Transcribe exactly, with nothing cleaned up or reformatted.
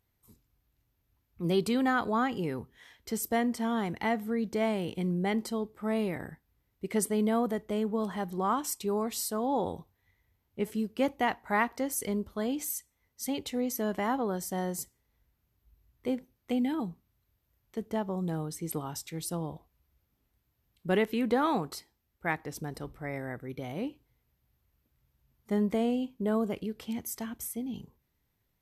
They do not want you to spend time every day in mental prayer because they know that they will have lost your soul. If you get that practice in place, Saint Teresa of Avila says, they, they know. The devil knows he's lost your soul. But if you don't practice mental prayer every day, then they know that you can't stop sinning.